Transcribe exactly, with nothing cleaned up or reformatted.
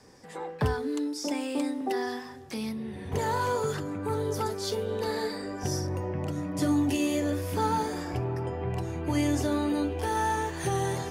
I'm saying nothing. No one's watching us. Don't give a fuck. Wheels on the